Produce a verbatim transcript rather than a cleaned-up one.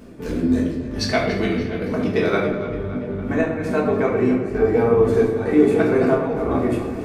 Le scarpe qui non ce le ma chi te l'ha dato? Me le ha prestato Gabriele, se lo ricordo usted. Io ci ho trenta, però non riesco.